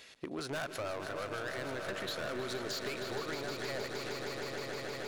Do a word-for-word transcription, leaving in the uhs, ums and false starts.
It was not found, however, and the countryside was in a state bordering on panic.